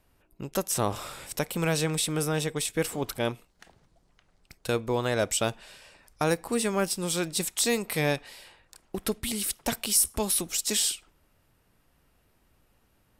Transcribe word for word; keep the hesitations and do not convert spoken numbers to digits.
No to co? W takim razie musimy znaleźć jakąś wpierw łódkę. To by było najlepsze. Ale kuzio mać, no że dziewczynkę utopili w taki sposób, przecież...